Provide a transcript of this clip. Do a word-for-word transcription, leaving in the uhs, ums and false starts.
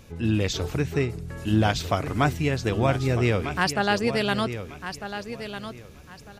Les ofrece las farmacias de guardia de hoy. Hasta las diez de la noche. Hasta las diez de la noche. Hasta la